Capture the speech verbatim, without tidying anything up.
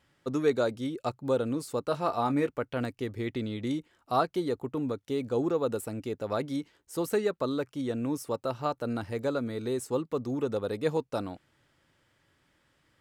ಮದುವೆಗಾಗಿ ಅಕ್ಬರನು ಸ್ವತಃ ಆಮೇರ್ ಪಟ್ಟಣಕ್ಕೆ ಭೇಟಿ ನೀಡಿ, ಆಕೆಯ ಕುಟುಂಬಕ್ಕೆ ಗೌರವದ ಸಂಕೇತವಾಗಿ ಸೊಸೆಯ ಪಲ್ಲಕ್ಕಿಯನ್ನು ಸ್ವತಃ ತನ್ನ ಹೆಗಲ ಮೇಲೆ ಸ್ವಲ್ಪ ದೂರದವರೆಗೆ ಹೊತ್ತನು.